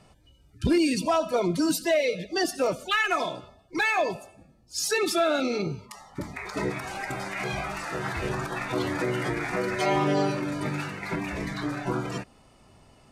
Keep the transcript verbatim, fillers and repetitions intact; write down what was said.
Please welcome to the stage, Mister Flannel Mouth Simpson.